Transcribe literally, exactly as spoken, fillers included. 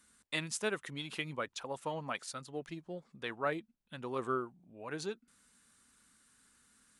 And instead of communicating by telephone like sensible people, they write and deliver, what is it?